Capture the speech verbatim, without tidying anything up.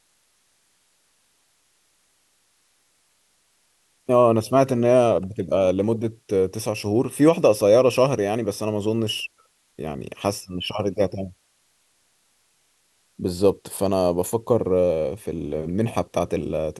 اه انا سمعت ان هي بتبقى لمدة تسع شهور، في واحدة قصيرة شهر يعني، بس انا ما اظنش يعني، حاسس ان الشهر دي هتعمل. بالظبط، فانا بفكر آه، في المنحة بتاعت